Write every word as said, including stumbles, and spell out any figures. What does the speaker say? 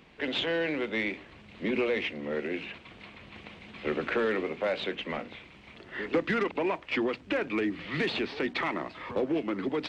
Concerned with the mutilation murders that have occurred over the past six months. The beautiful, voluptuous, deadly, vicious Satana, a woman who would